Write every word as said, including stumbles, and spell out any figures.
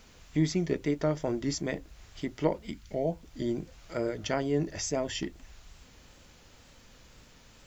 using the data from this map he plotted it all in a giant Excel sheet